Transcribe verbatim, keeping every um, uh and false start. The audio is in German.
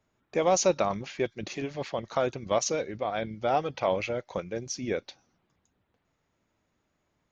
Der Wasserdampf wird mit Hilfe von kaltem Wasser über einen Wärmetauscher kondensiert.